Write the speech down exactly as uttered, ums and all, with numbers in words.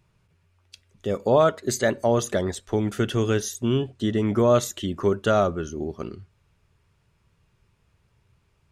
Der Ort ist ein Ausgangspunkt für Touristen, die den Gorski Kotar besuchen.